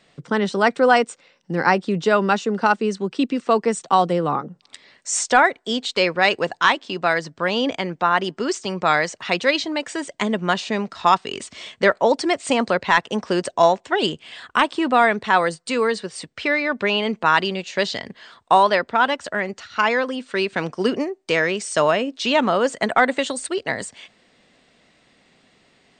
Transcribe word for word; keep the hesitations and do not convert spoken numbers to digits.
Replenish electrolytes, and their I Q Joe mushroom coffees will keep you focused all day long. Start each day right with I Q Bar's brain and body boosting bars, hydration mixes, and mushroom coffees. Their ultimate sampler pack includes all three. I Q Bar empowers doers with superior brain and body nutrition. All their products are entirely free from gluten, dairy, soy, G M Os, and artificial sweeteners.